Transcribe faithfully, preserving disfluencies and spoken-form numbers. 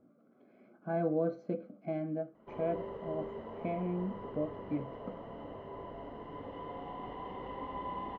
I was sick and tired of hearing about it.